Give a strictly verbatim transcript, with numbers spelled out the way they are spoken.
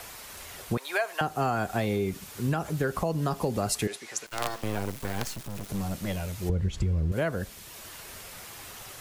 When you have uh, a, not, they're called knuckle dusters because they're not made out of brass. You can get them made out of wood or steel or whatever.